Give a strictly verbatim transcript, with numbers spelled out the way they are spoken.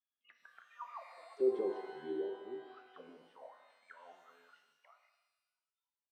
Tots els biòfors tenen sort, jo he estat.